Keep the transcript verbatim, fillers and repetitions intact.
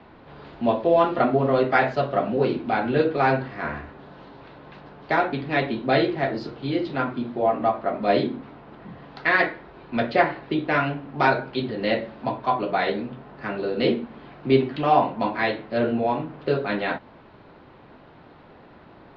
một con from buôn rồi bài sập from mũi bàn lược lang hà các bị ngày tỷ bấy theo sự phía cho năm pipon đọc from bấy ai mà cha ti tăng bằng internet bằng cọp là bài hàng lớn ấy miền non bằng ai ơn món tớp à nhạt